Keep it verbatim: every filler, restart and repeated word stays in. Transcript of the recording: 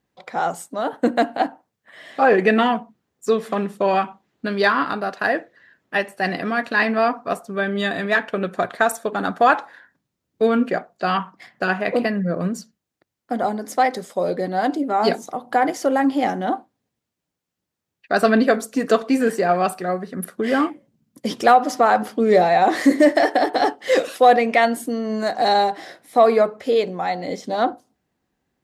Podcast, ne? Voll, genau. So von vor einem Jahr, anderthalb, als deine Emma klein war, warst du bei mir im Jagdhunde-Podcast vor einer Port. Und ja, da, daher und, kennen wir uns. Und auch eine zweite Folge, ne? Die war ja. jetzt auch gar nicht so lang her, ne? Ich weiß aber nicht, ob es die, doch dieses Jahr war, glaube ich, im Frühjahr. Ich glaube, es war im Frühjahr, ja. Vor den ganzen äh, V J P, meine ich, ne?